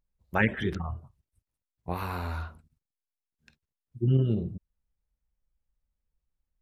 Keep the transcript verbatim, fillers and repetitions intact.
마이클이다. 와. 너무